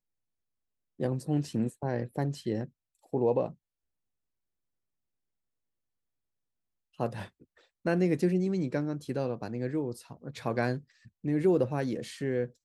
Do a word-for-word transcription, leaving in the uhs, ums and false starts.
洋葱、芹菜、番茄、胡萝卜。好的，那那个就是因为你刚刚提到了把那个肉炒炒干，那个肉的话也是